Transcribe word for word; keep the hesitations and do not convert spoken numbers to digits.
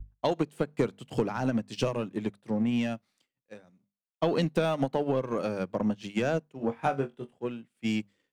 أو بتفكر تدخل عالم التجارة الإلكترونية، أو أنت مطور برمجيات وحابب تدخل في